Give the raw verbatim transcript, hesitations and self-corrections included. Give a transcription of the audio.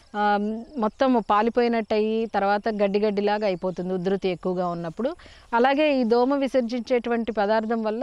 మొత్తం పాలిపోయినట్టు అయ్యి తర్వాత గడ్డి గడ్డిలాగా అయిపోతుంది ఉధృతి ఎక్కువగా ఉన్నప్పుడు. అలాగే ఈ దోమ విసర్జించేటువంటి పదార్థం వల్ల